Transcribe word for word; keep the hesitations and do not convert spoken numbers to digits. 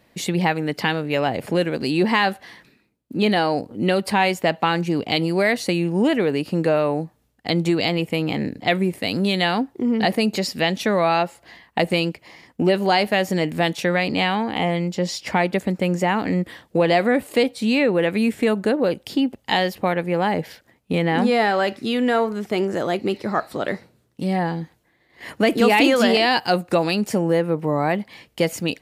You should be having the time of your life. Literally. You have, you know, no ties that bound you anywhere. So you literally can go and do anything and everything, you know? Mm-hmm. I think just venture off. I think live life as an adventure right now and just try different things out, and whatever fits you, whatever you feel good with, keep as part of your life, you know? Yeah, like, you know, the things that like make your heart flutter. Yeah. Like, You'll the idea it. of going to live abroad gets me